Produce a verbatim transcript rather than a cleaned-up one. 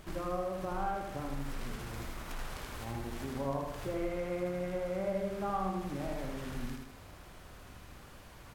Love, I come to, want to walk along there.